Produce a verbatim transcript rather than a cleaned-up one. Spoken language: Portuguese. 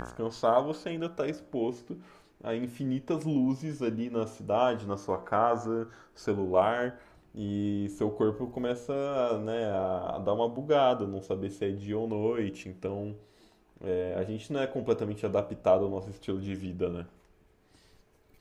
descansar, você ainda está exposto a infinitas luzes ali na cidade, na sua casa, celular, e seu corpo começa, né, a dar uma bugada, não saber se é dia ou noite. Então, é, a gente não é completamente adaptado ao nosso estilo de vida, né?